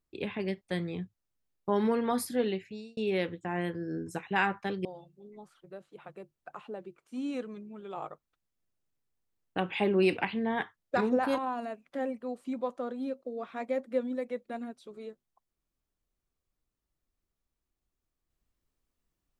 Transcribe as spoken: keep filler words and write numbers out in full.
ايه حاجات تانية؟ هو مول مصر اللي فيه بتاع الزحلقة على التلج. اه، مول مصر ده فيه حاجات احلى بكتير من مول العرب. طب حلو، يبقى احنا زحلقة ممكن. على التلج وفيه بطاريق وحاجات جميلة جدا هتشوفيها.